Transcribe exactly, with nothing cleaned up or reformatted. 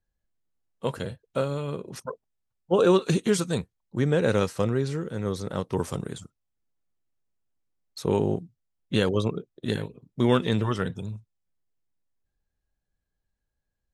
Okay. Uh, for- well, it was, here's the thing. We met at a fundraiser and it was an outdoor fundraiser. So yeah, it wasn't, yeah, we weren't indoors or anything.